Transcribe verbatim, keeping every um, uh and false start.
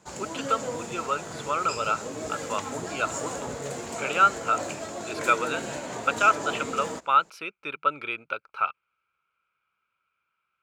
उच्चतम मूल्य वर्ग स्वर्ण वराह अथवा ऊँट या ऊँटनू गणयान था, जिसका वजन पचास दशमलव पाँच से तिरपन ग्रेन तक था।